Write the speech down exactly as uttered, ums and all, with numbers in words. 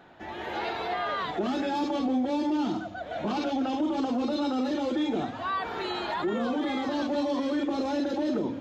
Wale hapa Bungoma bado kuna mtu anafuatana na Raila Odinga? Kuna mtu anataka kuwa kwa wimbo Raila Bondo?